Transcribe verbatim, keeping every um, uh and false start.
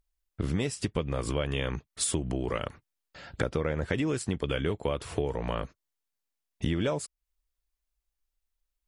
в месте под названием Субура, которое находилось неподалеку от форума. Являлся